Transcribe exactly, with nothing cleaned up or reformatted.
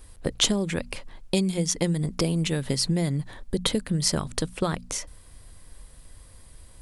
but Cheldric, in his imminent danger of his men, betook himself to flight.